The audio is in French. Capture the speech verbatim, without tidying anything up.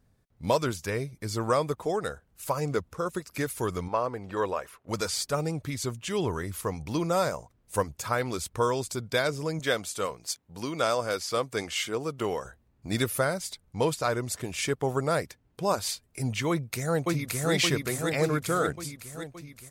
Mother's Day is around the corner. Find the perfect gift for the mom in your life with a stunning piece of jewelry from Blue Nile. From timeless pearls to dazzling gemstones, Blue Nile has something she'll adore. Need it fast? Most items can ship overnight. Plus, enjoy guaranteed, guaranteed free shipping guaranteed, and returns.